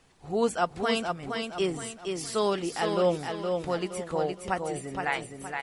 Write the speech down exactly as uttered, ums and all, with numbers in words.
whose appointment is solely along political partisan lines.